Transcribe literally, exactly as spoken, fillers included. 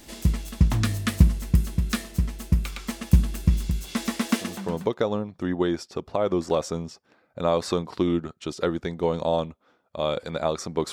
From a book I learned three ways to apply those lessons, and I also include just everything going on uh, in the Alex and Books